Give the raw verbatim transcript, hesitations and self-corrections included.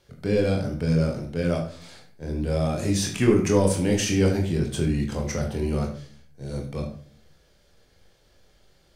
better and better and better. And uh, he's secured a drive for next year. I think he had a two-year contract anyway. Uh, but